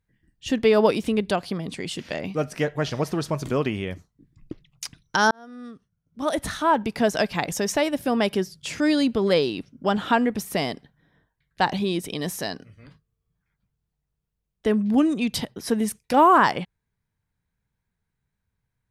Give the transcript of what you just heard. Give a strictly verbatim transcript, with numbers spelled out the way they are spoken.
should be or what you think a documentary should be. Let's get question. What's the responsibility here? Um, well, it's hard because, okay, so say the filmmakers truly believe one hundred percent that he is innocent. Mm-hmm. Then wouldn't you... T- so this guy...